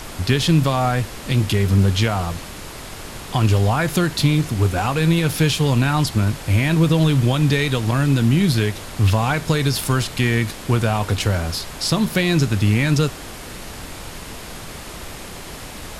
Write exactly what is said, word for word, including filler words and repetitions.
Dish and Vi, and gave him the job. On July thirteenth, without any official announcement, and with only one day to learn the music, Vi played his first gig with Alcatraz. Some fans at the De Anza